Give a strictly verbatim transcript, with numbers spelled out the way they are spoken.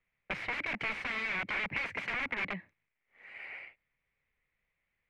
Og svækker det så det europæiske samarbejde?